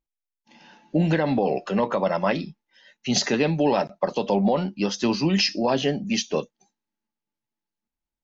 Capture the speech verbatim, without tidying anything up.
Un gran vol que no acabarà mai, fins que haguem volat per tot el món i els teus ulls ho hagen vist tot.